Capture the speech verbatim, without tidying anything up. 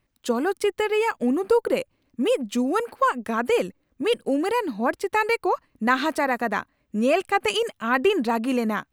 ᱪᱚᱞᱚᱛ ᱪᱤᱛᱟᱹᱨ ᱨᱮᱭᱟᱜ ᱩᱱᱩᱫᱩᱜ ᱨᱮ ᱢᱤᱫ ᱡᱩᱣᱟᱹᱱ ᱠᱚᱣᱟᱜ ᱜᱟᱫᱮᱞ ᱢᱤᱫ ᱩᱢᱮᱨᱟᱱ ᱦᱚᱲ ᱪᱮᱛᱟᱱ ᱨᱮᱠᱚ ᱱᱟᱦᱟᱪᱟᱨ ᱟᱠᱟᱫᱟ ᱧᱮᱞ ᱠᱟᱛᱮ ᱤᱧ ᱟᱹᱰᱤᱧ ᱨᱟᱹᱜᱤ ᱞᱮᱱᱟ ᱾